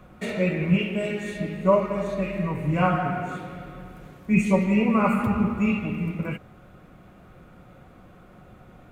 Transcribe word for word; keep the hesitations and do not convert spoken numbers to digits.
ερημίτες, οικιώτες και κοινοβιάτες πιστοποιούν αυτού του τύπου την